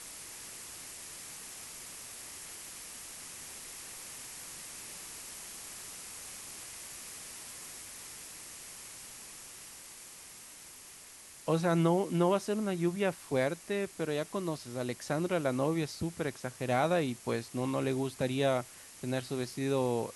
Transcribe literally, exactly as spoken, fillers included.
O sea, no, no va a ser una lluvia fuerte, pero ya conoces, Alexandra, la novia, es súper exagerada y pues no, no le gustaría tener su vestido